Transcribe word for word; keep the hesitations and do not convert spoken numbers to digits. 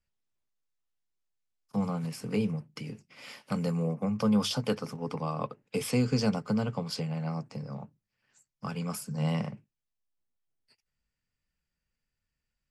そうなんです。ウェイモっていう。なんでもう本当におっしゃってたことが エスエフ じゃなくなるかもしれないなっていうのはありますね。